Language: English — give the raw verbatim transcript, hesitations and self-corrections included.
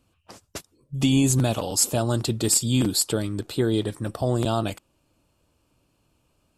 These medals fell into disuse during the period of Napoleonic